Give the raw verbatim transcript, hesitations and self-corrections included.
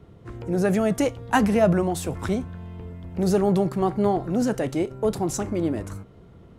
Et nous avions été agréablement surpris. Nous allons donc maintenant nous attaquer au trente-cinq millimètres.